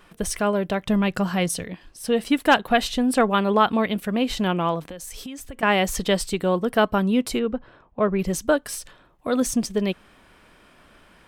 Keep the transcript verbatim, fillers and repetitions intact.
the scholar Doctor Michael Heiser. So if you've got questions or want a lot more information on all of this, he's the guy I suggest you go look up on YouTube, or read his books, or listen to the Naked